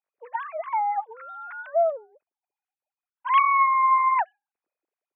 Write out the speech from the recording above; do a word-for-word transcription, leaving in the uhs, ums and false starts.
กูได้แล้ว